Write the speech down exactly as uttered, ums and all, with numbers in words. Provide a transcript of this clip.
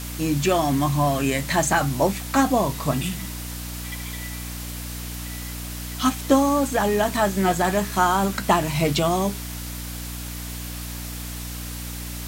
این جامه های تصوف قبا کنیم. هفتاد زلت از نظر خلق در حجاب،